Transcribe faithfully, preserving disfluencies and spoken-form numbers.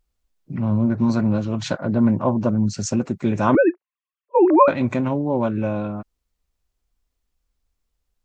من وجهة نظري إن أشغال شقة ده من أفضل المسلسلات اللي اتعملت، إن كان هو ولا